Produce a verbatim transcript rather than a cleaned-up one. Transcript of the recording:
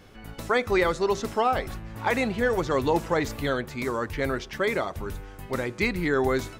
Frankly, I was a little surprised. I didn't hear it was our low price guarantee or our generous trade offers. What I did hear was,